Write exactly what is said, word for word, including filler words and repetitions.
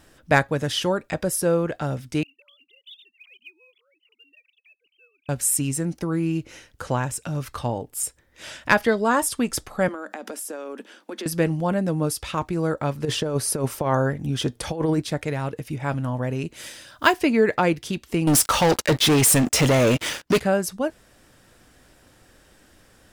back with a short episode of Date of Season three, Class of Cults. After last week's premiere episode, which has been one of the most popular of the show so far, and you should totally check it out if you haven't already, I figured I'd keep things cult adjacent today, because what